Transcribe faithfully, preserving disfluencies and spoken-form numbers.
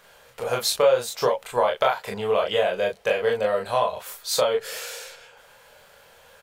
But have Spurs dropped right back? And you were like, yeah, they're they're in their own half. So